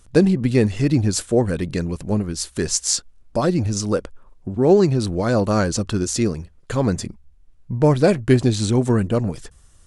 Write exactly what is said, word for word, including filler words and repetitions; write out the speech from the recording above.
Then he began hitting his forehead again with one of his fists, biting his lip, rolling his wild eyes up to the ceiling, commenting, "But that business is over and done with.